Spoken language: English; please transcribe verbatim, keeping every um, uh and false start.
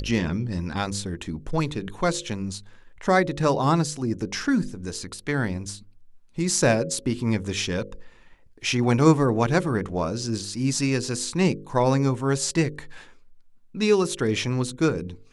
Jim, in answer to pointed questions, tried to tell honestly the truth of this experience. He said, speaking of the ship, "She went over whatever it was as easy as a snake crawling over a stick." The illustration was good.